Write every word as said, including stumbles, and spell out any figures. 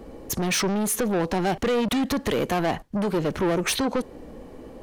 me shumicë të votave prej dy të tretave, duke vepruar kështu